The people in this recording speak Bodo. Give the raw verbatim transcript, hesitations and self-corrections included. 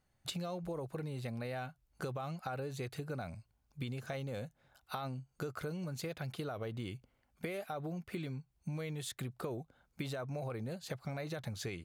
बिथिङाव बर'फोरनि जेंनाया गोबां आरो जेथो गोनां, बिनिखायनो आं गोख्रों मोनसे थांखि लाबायदि बे आबुं फिल्म मैन्युस्क्रिप्टखौ बिजाब महरैनो सेबखांनाय जाथोंसै।